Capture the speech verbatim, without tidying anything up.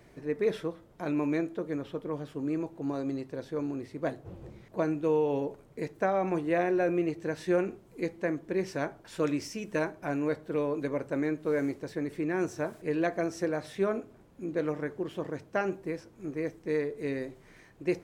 de pesos al momento que nosotros asumimos como administración municipal. Cuando estábamos ya en la administración, esta empresa solicita a nuestro Departamento de Administración y Finanzas la cancelación de los recursos restantes de este, eh, de